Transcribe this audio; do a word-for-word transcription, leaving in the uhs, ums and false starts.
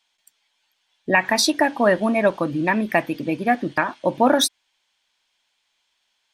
Lakaxikako eguneroko dinamikatik begiratuta, opor ostean ere bai.